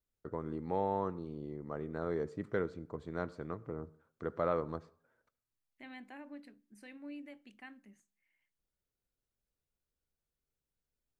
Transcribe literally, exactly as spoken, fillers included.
con limón y marinado y así, pero sin cocinarse, ¿no? Pero preparado más. Se me antoja mucho. Soy muy de picantes.